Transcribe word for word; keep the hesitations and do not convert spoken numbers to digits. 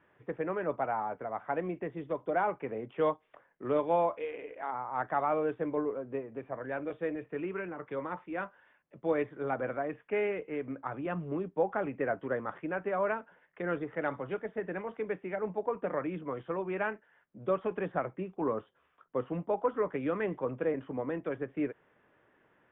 este fenómeno para trabajar en mi tesis doctoral, que de hecho luego eh, ha acabado de, desarrollándose en este libro, en Arqueomafia. Pues la verdad es que eh, había muy poca literatura. Imagínate ahora que nos dijeran, pues yo qué sé, tenemos que investigar un poco el terrorismo y solo hubieran dos o tres artículos. Pues un poco es lo que yo me encontré en su momento, es decir,